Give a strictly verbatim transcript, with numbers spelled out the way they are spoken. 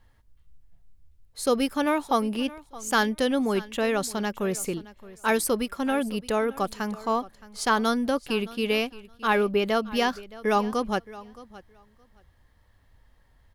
ছবিখনৰ সংগীত শান্তনু মৈত্ৰই ৰচনা কৰিছিল আৰু ছবিখনৰ গীতৰ কথাংশ স্বানন্দ কিৰকিৰে আৰু বেদব্যাস ৰংগভট্টই লিখিছিল।